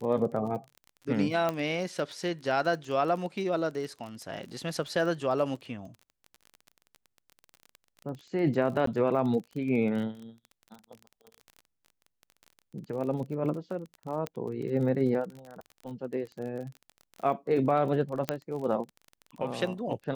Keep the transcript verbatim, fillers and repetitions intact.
और बताओ आप। हम्म। दुनिया में सबसे ज्यादा ज्वालामुखी वाला देश कौन सा है, जिसमें सबसे ज्यादा ज्वालामुखी हो? सबसे ज्यादा ज्वालामुखी अम, ज्वालामुखी वाला तो सर था, तो ये मेरे याद नहीं आ रहा कौन सा देश है। आप एक बार मुझे थोड़ा सा इसके वो बताओ। ऑप्शन दूं? ऑप्शन